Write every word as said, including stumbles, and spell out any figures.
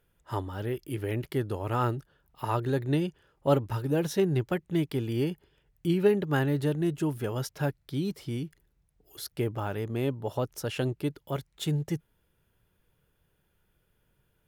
हमारे इवेंट के दौरान आग लगने और भगदड़ से निपटने के लिए इवेंट मैनेजर ने जो व्यवस्था की थी, उसके बारे में बहुत सशंकित और चिंतित